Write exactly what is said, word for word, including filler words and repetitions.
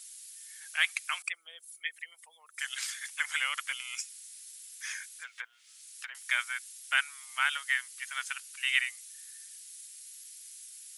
Aunque me, me deprime un poco porque el, el emulador del, del Dreamcast es tan malo que empiezan a hacer flickering.